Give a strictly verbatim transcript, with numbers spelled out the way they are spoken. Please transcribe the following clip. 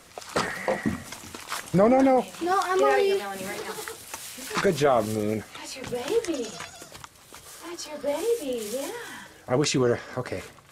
No, no, no. No, Emily. Get out of here, Melanie, right now. Good job, Moon. That's your baby. That's your baby, yeah. I wish you would have. Okay.